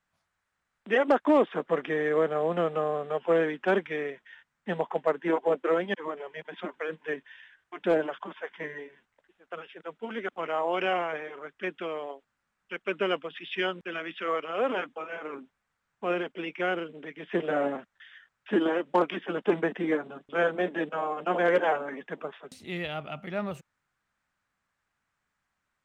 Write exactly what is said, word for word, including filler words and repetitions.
De ambas cosas, porque bueno, uno no, no puede evitar que hemos compartido cuatro años y bueno, a mí me sorprende muchas de las cosas que, que se están haciendo públicas. Por ahora eh, respeto, respeto la posición de la vicegobernadora de poder, poder explicar de qué se la... Se la, por qué se lo está investigando. Realmente no, no me agrada que esté pasando. Sí, apelamos